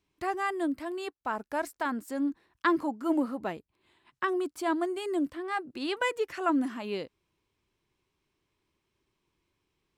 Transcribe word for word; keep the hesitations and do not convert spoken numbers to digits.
नोंथाङा नोंथांनि पार्कार स्टान्टजों आंखौ गोमोहोबाय। आं मिथियामोन दि नोंथाङा बेबायदि खालामनो हायो!